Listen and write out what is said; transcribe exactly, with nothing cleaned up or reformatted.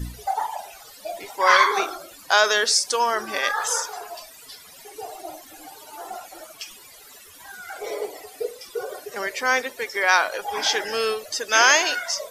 before the other storm hits. And we're trying to figure out if we should move tonight